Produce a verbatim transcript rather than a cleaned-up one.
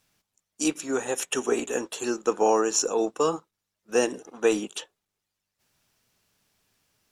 If you have to wait until the war is over, then wait.